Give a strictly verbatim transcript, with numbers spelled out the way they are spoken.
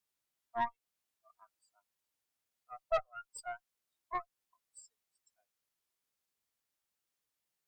Our final answer is five point six two.